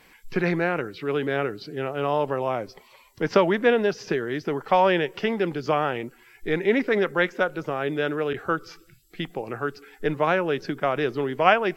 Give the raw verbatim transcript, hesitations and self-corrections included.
Today matters, really matters, you know, in all of our lives. And so we've been in this series that we're calling it Kingdom Design. And anything that breaks that design then really hurts people and hurts and violates who God is. When we violate